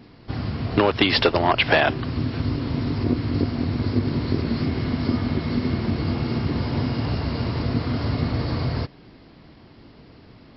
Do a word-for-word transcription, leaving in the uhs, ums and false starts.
northeast of the launch pad.